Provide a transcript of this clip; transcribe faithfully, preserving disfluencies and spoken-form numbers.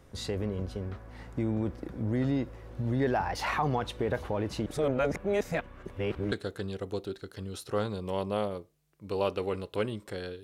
seven engine, you would really realize how much better quality. Как они работают, как они устроены, но она была довольно тоненькая.